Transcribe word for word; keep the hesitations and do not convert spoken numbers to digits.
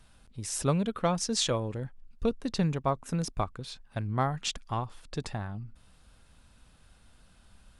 He slung it across his shoulder, put the tinderbox in his pocket, and marched off to town.